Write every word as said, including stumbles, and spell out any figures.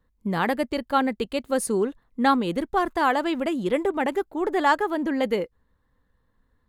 நாடகத்திற்கான ticket வசூல் நாம் எதிர்பார்த்த அளவை விட இரண்டு மடங்கு கூடுதலாக வந்துள்ளது